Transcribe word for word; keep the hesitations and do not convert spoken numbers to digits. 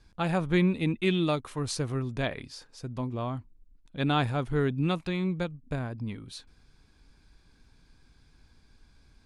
"I have been in ill luck for several days," said Danglars, "and I have heard nothing but bad news."